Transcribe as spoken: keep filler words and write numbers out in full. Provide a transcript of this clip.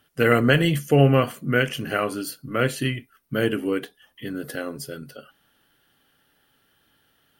There are many former merchant houses, mostly made of wood, in the town centre.